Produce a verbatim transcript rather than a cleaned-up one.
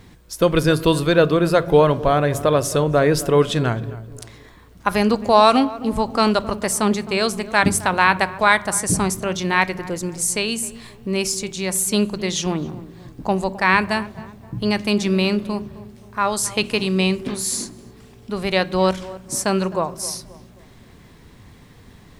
Estão presentes todos os vereadores a quórum para a instalação da extraordinária. Havendo quórum, invocando a proteção de Deus, declaro instalada a quarta sessão extraordinária de dois mil e seis, neste dia cinco de junho, convocada em atendimento aos requerimentos do vereador Sandro Goltz.